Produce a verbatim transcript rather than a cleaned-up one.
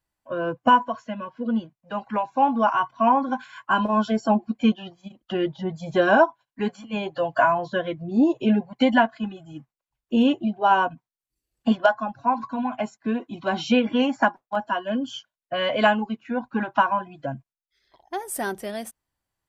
euh, pas forcément fournie. Donc, l'enfant doit apprendre à manger son goûter de, de, de dix heures, le dîner donc à onze heures trente et le goûter de l'après-midi. Et il doit, il doit comprendre comment est-ce qu'il doit gérer sa boîte à lunch euh, et la nourriture que le parent lui donne. Ah, c'est intéressant.